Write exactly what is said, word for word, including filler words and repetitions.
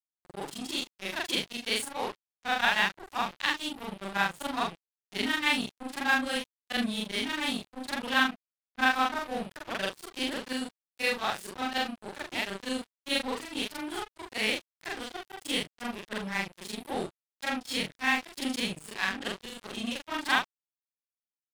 Bộ Chính trị về phát triển kinh tế xã hội và bảo đảm quốc phòng an ninh vùng đồng bằng sông Hồng đến năm hai nghìn không trăm ba mươi, tầm nhìn đến năm hai nghìn không trăm bốn mươi lăm, mà còn bao gồm các hoạt động xúc tiến đầu tư, kêu gọi sự quan tâm của các nhà đầu tư, hiệp hội doanh nghiệp trong nước, quốc tế, các đối tác phát triển trong việc đồng hành với chính phủ trong triển khai các chương trình dự án đầu tư có ý nghĩa quan trọng.